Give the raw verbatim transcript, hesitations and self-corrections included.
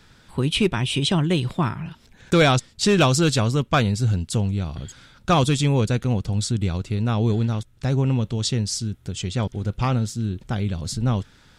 回去把学校类化了。对啊，其实老师的角色扮演是很重要的。刚好最近我有在跟我同事聊天，那我有问到待过那么多县市的学校，我的 partner 是代理老师，那我